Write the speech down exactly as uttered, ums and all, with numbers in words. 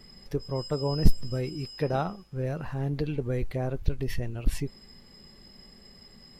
The protagonists by Ikeda were handled by character designer Siko.